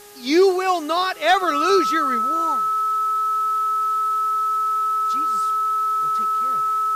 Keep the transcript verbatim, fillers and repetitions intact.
you will not ever lose your reward. Jesus will take care of that.